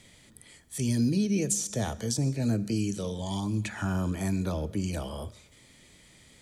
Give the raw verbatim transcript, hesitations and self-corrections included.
The immediate step isn't going to be the long-term end-all be-all.